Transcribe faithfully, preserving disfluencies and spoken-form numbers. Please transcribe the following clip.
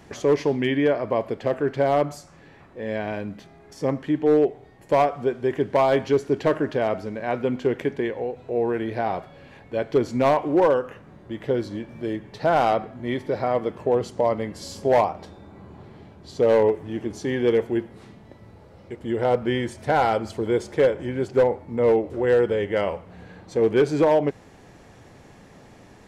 social media about the Tucker tabs, and some people thought that they could buy just the Tucker tabs and add them to a kit they already have. That does not work because the tab needs to have the corresponding slot. So you can see that if we if you had these tabs for this kit, you just don't know where they go. So this is all